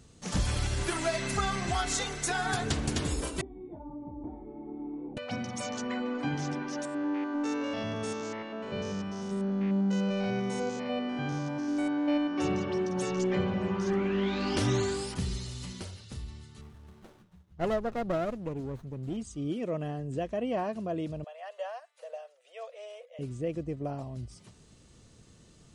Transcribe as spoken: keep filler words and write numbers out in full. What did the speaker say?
Direct from Washington. Halo, apa kabar? Dari Washington D C, Ronan Zakaria kembali menemani Anda dalam V O A Executive Lounge.